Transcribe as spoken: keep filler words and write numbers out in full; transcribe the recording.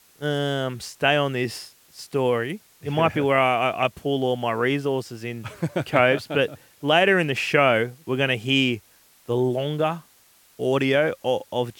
um, stay on this story. It might be where I, I pull all my resources in, Cobes, but later in the show, we're going to hear the longer audio of, of